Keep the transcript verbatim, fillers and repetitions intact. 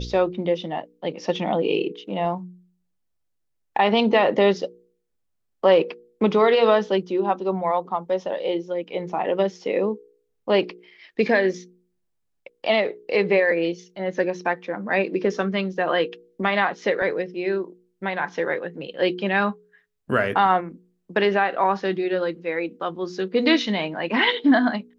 so conditioned at like such an early age, you know? I think that there's like majority of us like do have like a moral compass that is like inside of us too. Like because and it, it varies and it's like a spectrum, right? Because some things that like might not sit right with you might not sit right with me. Like, you know? Right. Um, but is that also due to like varied levels of conditioning? Like, like